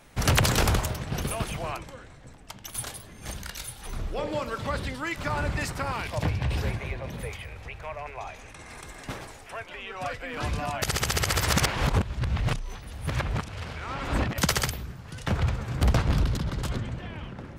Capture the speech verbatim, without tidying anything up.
Dodge one. one one requesting recon at this time. Copy. U A V is on station. Recon online. Friendly U A V online.